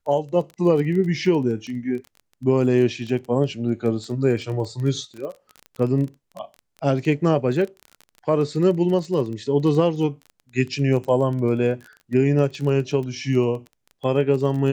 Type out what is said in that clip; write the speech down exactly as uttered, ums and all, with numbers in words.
aldattılar gibi bir şey oluyor. Çünkü böyle yaşayacak falan. Şimdi karısının da yaşamasını istiyor. Kadın, erkek ne yapacak? Parasını bulması lazım. İşte o da zar zor geçiniyor falan böyle. Yayın açmaya çalışıyor. Para kazanmaya